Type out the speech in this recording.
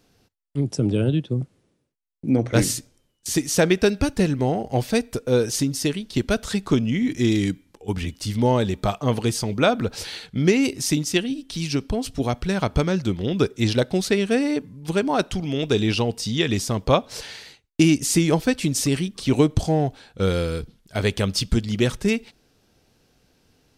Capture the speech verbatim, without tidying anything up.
Ça me dit rien du tout. Non plus. Bah, c'est, c'est, ça m'étonne pas tellement. En fait, euh, c'est une série qui est pas très connue et objectivement, elle n'est pas invraisemblable, mais c'est une série qui, je pense, pourra plaire à pas mal de monde et je la conseillerais vraiment à tout le monde. Elle est gentille, elle est sympa et c'est en fait une série qui reprend, euh, avec un petit peu de liberté,